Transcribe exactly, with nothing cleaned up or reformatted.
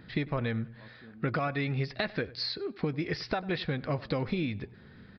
upon him regarding his efforts for the establishment of Tawheed,